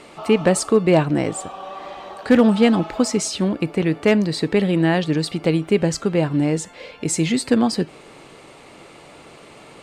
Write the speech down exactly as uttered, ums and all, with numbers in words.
basco-béarnaise. Que l'on vienne en procession était le thème de ce pèlerinage de l'hospitalité basco-béarnaise, et c'est justement ce